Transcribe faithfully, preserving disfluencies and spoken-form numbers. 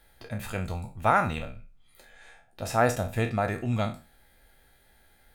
Entfremdung wahrnehmen. Das heißt, dann fällt mal der Umgang